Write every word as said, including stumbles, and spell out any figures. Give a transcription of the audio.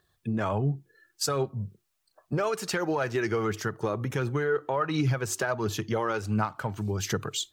No. So, no, it's a terrible idea to go to a strip club because we already have established that Yara is not comfortable with strippers.